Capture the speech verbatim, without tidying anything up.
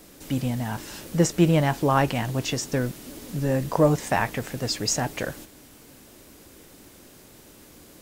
B D N F, this B D N F ligand, which is the, the growth factor for this receptor.